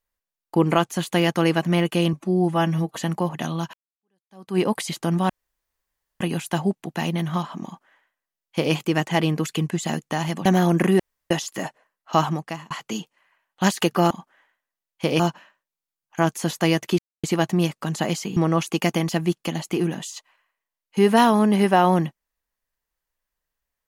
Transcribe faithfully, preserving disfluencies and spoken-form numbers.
Kun ratsastajat olivat melkein puuvanhuksen kohdalla, pudottautui oksiston varjosta huppupäinen hahmo. He ehtivät hädintuskin pysäyttää hevosen. Tämä on ryöstö, hahmo kähti. Laskekaa. He ratsastajat kissivät miekkansa esiin. Hahmo nosti kätensä vikkelästi ylös. Hyvä on, hyvä on.